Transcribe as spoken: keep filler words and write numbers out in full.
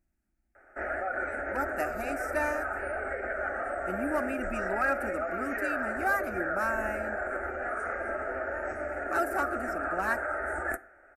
What the haystack? And you want me to be loyal to the blue team? Are you out of your mind? I was talking to some black